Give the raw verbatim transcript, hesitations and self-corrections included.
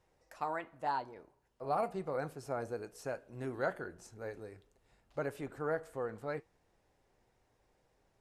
Current value. A lot of people emphasize that it set new records lately, but if you correct for inflation,